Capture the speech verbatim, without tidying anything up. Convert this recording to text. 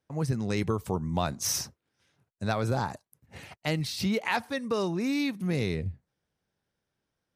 was in labor for months. And that was that. And she effing believed me.